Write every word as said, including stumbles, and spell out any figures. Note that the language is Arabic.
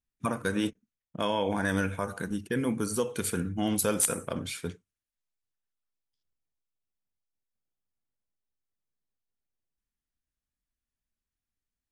الحركة دي. اه، وهنعمل الحركة دي كأنه بالظبط فيلم، هو مسلسل بقى مش فيلم.